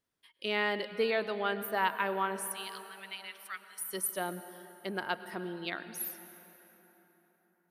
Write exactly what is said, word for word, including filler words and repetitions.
and they are the ones that I wanna see eliminated from the system in the upcoming years.